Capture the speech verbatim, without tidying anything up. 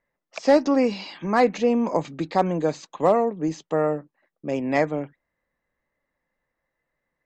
Sadly, my dream of becoming a squirrel whisperer may never